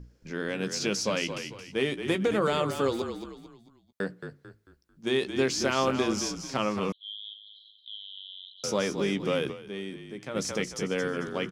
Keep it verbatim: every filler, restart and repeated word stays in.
and it's just like they they've been around for a little. They, their sound is kind of a slightly, but they they kind of stick to their like